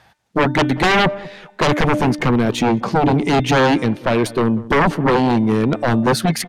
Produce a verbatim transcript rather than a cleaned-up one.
We're good to go. We've got a couple things coming at you, including A J and Firestone both weighing in on this week's